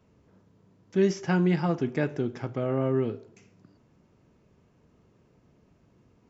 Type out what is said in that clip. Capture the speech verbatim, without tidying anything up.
please tell me how to get to Canberra Road